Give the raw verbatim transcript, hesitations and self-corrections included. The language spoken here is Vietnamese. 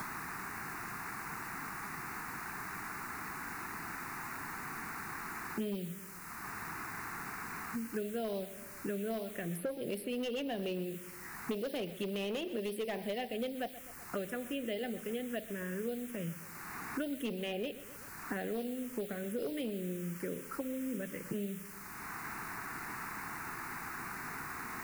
Ừ. Đúng rồi, đúng rồi, cảm xúc, những cái suy nghĩ mà mình mình cứ phải kìm nén ấy, bởi vì chị cảm thấy là cái nhân vật ở trong phim đấy là một cái nhân vật mà luôn phải luôn kìm nén ấy, và luôn cố gắng giữ mình kiểu không bật ấy. Ừ.